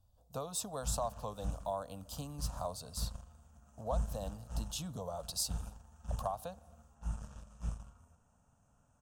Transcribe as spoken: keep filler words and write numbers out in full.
Those who wear soft clothing are in kings' houses. What then did you go out to see? A prophet?